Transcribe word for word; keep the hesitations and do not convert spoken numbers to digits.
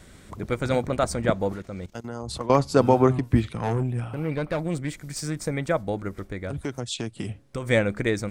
Depois fazer uma plantação de abóbora também. Ah não, só gosto de abóbora que pisca, olha. Se eu não me engano tem alguns bichos que precisam de semente de abóbora pra pegar. Olha o que eu achei aqui. Tô vendo, Cres.